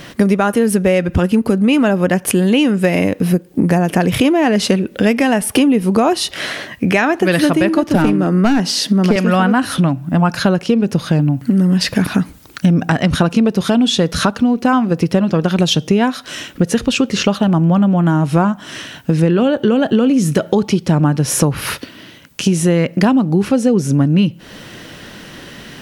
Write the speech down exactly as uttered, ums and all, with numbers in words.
גם דיברתי על זה בפרקים קודמים, על עבודת צללים, וגם התהליכים האלה של רגע להסכים לפגוש, גם את הצדדים בטוחים, ממש, ממש. כי הם לא אנחנו, הם רק חלקים בתוכנו. ממש ככה. הם, הם חלקים בתוכנו שהדחקנו אותם ותיתנו אותם מתחת לשטיח, וצריך פשוט לשלוח להם המון המון אהבה, ולא לא, לא להזדהות איתם עד הסוף. כי זה, גם הגוף הזה הוא זמני.